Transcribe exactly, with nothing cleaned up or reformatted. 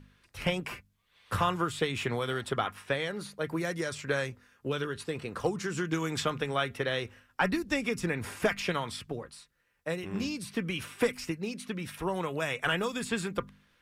tank conversation, whether it's about fans like we had yesterday, whether it's thinking coaches are doing something like today. I do think it's an infection on sports, and it mm. needs to be fixed. It needs to be thrown away. And I know this isn't the